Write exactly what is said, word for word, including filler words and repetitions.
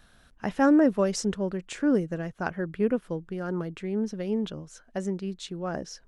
I found my voice and told her truly that I thought her beautiful beyond my dreams of angels, as indeed she was.